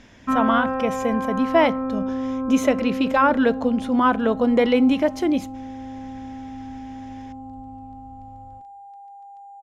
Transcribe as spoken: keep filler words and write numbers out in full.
senza macchie e senza difetto, di sacrificarlo e consumarlo con delle indicazioni